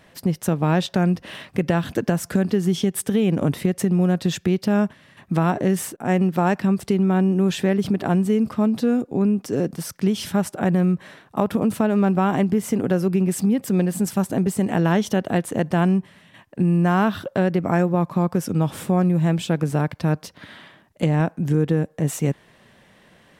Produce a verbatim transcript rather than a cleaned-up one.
nicht zur Wahl stand, gedacht, das könnte sich jetzt drehen. Und vierzehn Monate später war es ein Wahlkampf, den man nur schwerlich mit ansehen konnte. Und äh, das glich fast einem Autounfall. Und man war ein bisschen, oder so ging es mir zumindest, fast ein bisschen erleichtert, als er dann nach äh, dem Iowa Caucus und noch vor New Hampshire gesagt hat, er würde es jetzt.